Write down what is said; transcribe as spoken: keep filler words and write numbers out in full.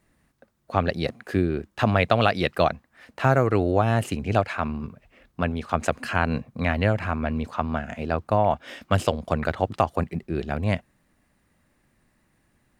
ความละเอียดคือทำไมต้องละเอียดก่อน ถ้าเรารู้ว่าสิ่งที่เราทำมันมีความสำคัญ งานที่เราทำมันมีความหมาย แล้วก็มันส่งผลกระทบต่อคนอื่น ๆ แล้วเนี่ย